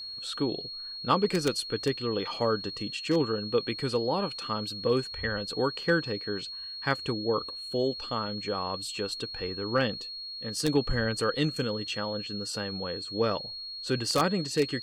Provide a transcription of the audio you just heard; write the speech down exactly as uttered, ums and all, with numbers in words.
school. Not because it's particularly hard to teach children, but because a lot of times both parents or caretakers have to work full-time jobs just to pay the rent. And single parents are infinitely challenged in the same way as well. So deciding to take your